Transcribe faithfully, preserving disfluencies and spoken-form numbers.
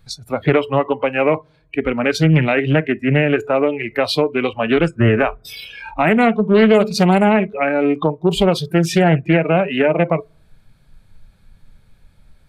Los extranjeros no acompañados que permanecen en la isla que tiene el Estado en el caso de los mayores de edad. AENA ha concluido esta semana el, el concurso de asistencia en tierra y ha repartido